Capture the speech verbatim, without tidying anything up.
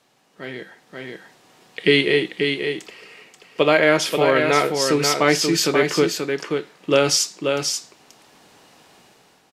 Right here, right here. A eight, A eight. But I asked but for I asked not for so not spicy, so, spicy, so they put so they put less less.